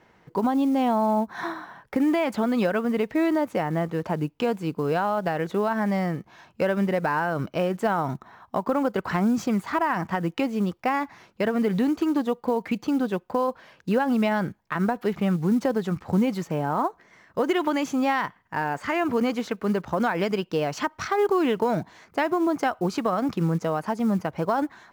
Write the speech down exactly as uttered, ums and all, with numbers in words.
듣고만 있네요. 근데 저는 여러분들이 표현하지 않아도 다 느껴지고요. 나를 좋아하는 여러분들의 마음, 애정, 어, 그런 것들, 관심, 사랑 다 느껴지니까 여러분들 눈팅도 좋고 귀팅도 좋고 이왕이면 안 바쁘시면 문자도 좀 보내주세요. 어디로 보내시냐? 아, 사연 보내주실 분들 번호 알려드릴게요. 샵 팔구일공, 짧은 문자 오십 원, 긴 문자와 사진 문자 백 원,